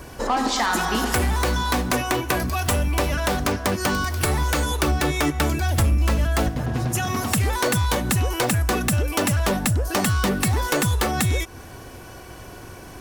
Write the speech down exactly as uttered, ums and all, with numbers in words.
और शादी